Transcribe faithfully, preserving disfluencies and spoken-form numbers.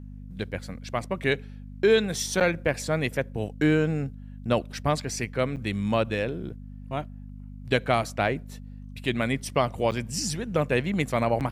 de personnes. Je pense pas qu'une seule personne est faite pour une autre. Je pense que c'est comme des modèles ouais. de casse-tête, puis qu'à une manière, tu peux en croiser dix-huit dans ta vie, mais tu vas en avoir